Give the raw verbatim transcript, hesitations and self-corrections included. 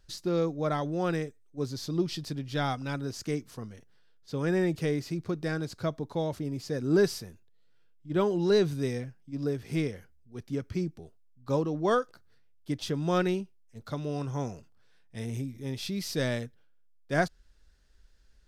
Understood what I wanted was a solution to the job, not an escape from it. So in any case, he put down his cup of coffee and he said, listen, you don't live there, you live here with your people. Go to work, get your money, and come on home. And he and she said, that's